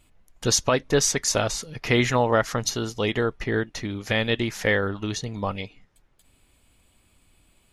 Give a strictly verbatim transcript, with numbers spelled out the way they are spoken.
Despite this success, occasional references later appeared to Vanity Fair losing money.